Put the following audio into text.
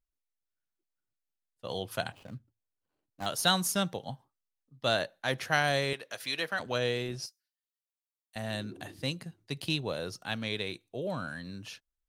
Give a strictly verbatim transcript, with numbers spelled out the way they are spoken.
The old-fashioned. Now, it sounds simple, but I tried a few different ways, and I think the key was I made a orange